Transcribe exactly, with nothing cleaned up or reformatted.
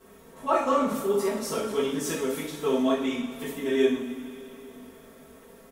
Quite low for forty episodes when you consider a feature film might be fifty million